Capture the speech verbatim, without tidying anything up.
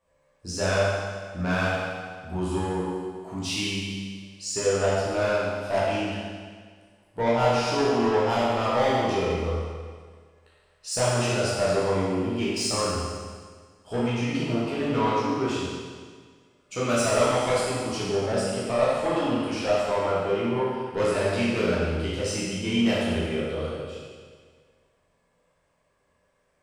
زن، مرد، بزرگ، کوچیک، ثروتمند، فقیر، با هر شغل و هر مقام و جایگاه، سهمشون از فضاهای عمومی یکسانه. خب اینجوری که ممکنه ناجور بشه، چون مثلا ما خواستیم کوچه بنبستی که فقط خودمون توش رفت آمد داریم رو با زنجیر ببندیم که کسی دیگه ای نتونه بیاد داخلش.